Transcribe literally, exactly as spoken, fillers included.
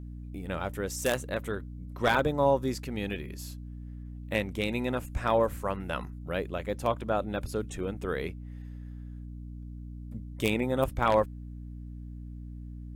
you know, after assess, after grabbing all of these communities and gaining enough power from them, right? Like I talked about in episode two and three, gaining enough power